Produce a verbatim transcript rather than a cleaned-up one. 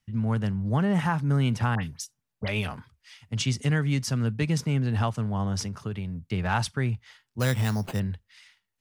more than one and a half million times. Damn. And she's interviewed some of the biggest names in health and wellness, including Dave Asprey, Laird Hamilton,